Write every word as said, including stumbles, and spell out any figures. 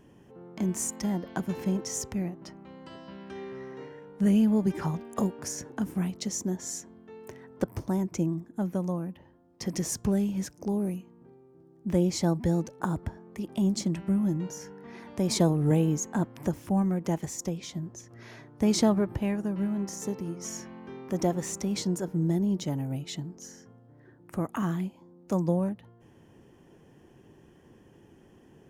instead of a faint spirit. They will be called oaks of righteousness, the planting of the Lord, to display his glory. They shall build up the ancient ruins. They shall raise up the former devastations. They shall repair the ruined cities, the devastations of many generations. For I, the Lord,